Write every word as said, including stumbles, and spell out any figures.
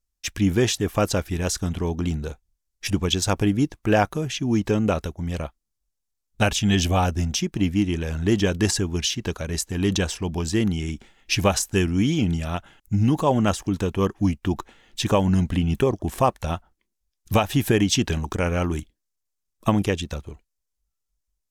și privește fața firească într-o oglindă și după ce s-a privit, pleacă și uită îndată cum era. Dar cine își va adânci privirile în legea desăvârșită care este legea slobozeniei și va stărui în ea, nu ca un ascultător uituc, ci ca un împlinitor cu fapta, va fi fericit în lucrarea lui. Am încheiat citatul.